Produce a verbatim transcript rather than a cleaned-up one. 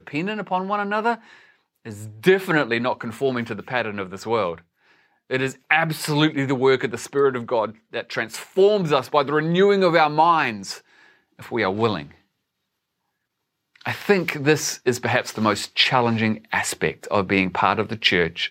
dependent upon one another is definitely not conforming to the pattern of this world. It is absolutely the work of the Spirit of God that transforms us by the renewing of our minds if we are willing. I think this is perhaps the most challenging aspect of being part of the church